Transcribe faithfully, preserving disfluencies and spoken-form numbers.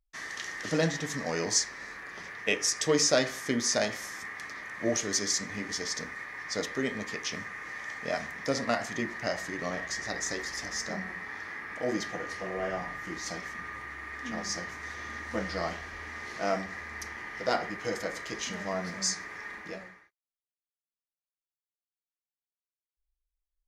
A blend of different oils. It's toy safe, food safe, water resistant, heat resistant. So it's brilliant in the kitchen. Yeah, it doesn't matter if you do prepare food on it because it's had a safety test done. All these products, by the way, are food safe and child safe when dry. Um, but that would be perfect for kitchen environments. Yeah.